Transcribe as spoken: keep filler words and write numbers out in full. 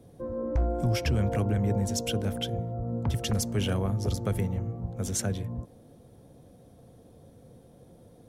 Wyłuszczyłem problem jednej ze sprzedawczyń. Dziewczyna spojrzała z rozbawieniem, na zasadzie: